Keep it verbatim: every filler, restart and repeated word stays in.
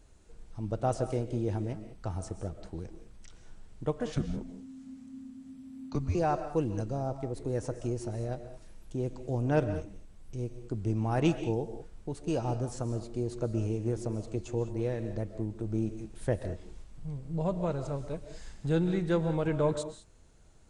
हम बता सकें कि ये हमें कहाँ से प्राप्त हुए। डॉक्टर शर्मा, कभी आपको लगा, आपके पास कोई ऐसा केस आया कि एक ओनर ने एक बीमारी को उसकी आदत समझ के, उसका बिहेवियर समझ के छोड़ दिया and that prove to be fatal? बहुत बार ऐसा होता है। जनरली जब हमारे डॉग्स